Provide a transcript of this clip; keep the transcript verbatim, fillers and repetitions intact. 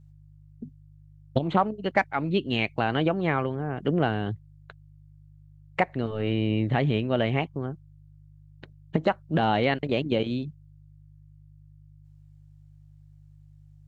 Ổng sống với cái cách ổng viết nhạc là nó giống nhau luôn á, đúng là cách người thể hiện qua lời hát luôn á. Nó chất đời anh, nó giản dị.